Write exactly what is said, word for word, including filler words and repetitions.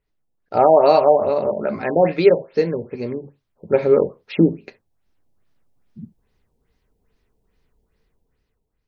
اه اه اه اه آه. لا مع انها كبيره في السن بس جميله، شكلها حلو قوي، شيك.